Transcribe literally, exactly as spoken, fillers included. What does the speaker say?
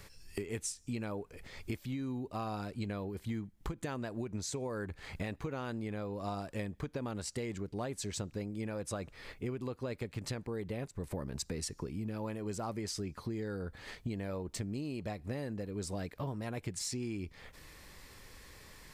it's, you know, if you, uh, you know, if you put down that wooden sword and put on, you know, uh, and put them on a stage with lights or something, you know, it's like, it would look like a contemporary dance performance, basically, you know, and it was obviously clear, you know, to me back then that it was like, oh man, I could see